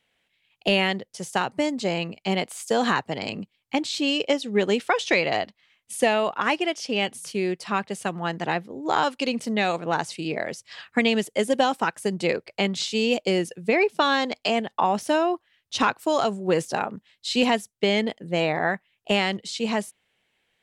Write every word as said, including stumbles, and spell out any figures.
and to stop binging, and it's still happening. And she is really frustrated. So I get a chance to talk to someone that I've loved getting to know over the last few years. Her name is Isabel Foxen-Duke, and she is very fun and also chock full of wisdom. She has been there, and she has